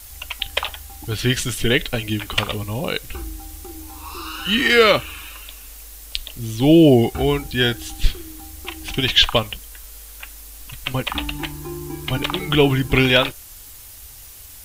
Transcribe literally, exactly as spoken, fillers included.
Wenn es wenigstens direkt eingeben kann, aber nein. Yeah! So, und jetzt... Jetzt bin ich gespannt. Mein, meine unglaubliche Brillanz